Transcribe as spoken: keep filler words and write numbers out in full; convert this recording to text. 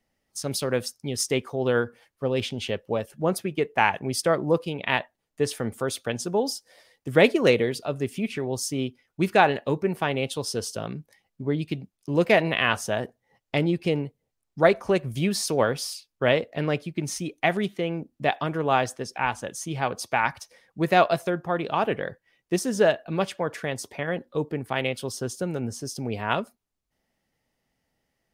some sort of, you know, stakeholder relationship with. Once we get that and we start looking at this from first principles, the regulators of the future will see we've got an open financial system where you could look at an asset and you can right click view source, right? And like you can see everything that underlies this asset, see how it's backed without a third party auditor. This is a, a much more transparent, open financial system than the system we have.